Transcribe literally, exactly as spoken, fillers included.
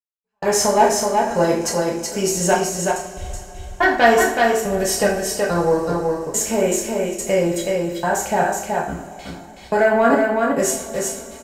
Select, select, plate, plate, these designs, designs. Advice, advice, and the stone, the stone, our work, our work. This case, case, age, age, ask cap, ask cap. What I want, what I want is, is.